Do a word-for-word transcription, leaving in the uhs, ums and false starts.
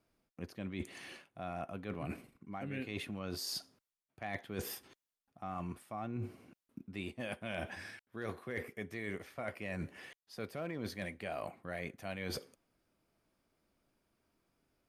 It's going to be uh, a good one. My I mean, vacation was packed with um, fun. The uh, real quick, dude, fucking. So Tony was going to go, right? Tony was